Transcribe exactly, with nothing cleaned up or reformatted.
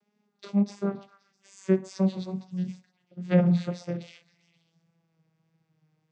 trente-cinq, sept cent soixante-huit, Vernifasset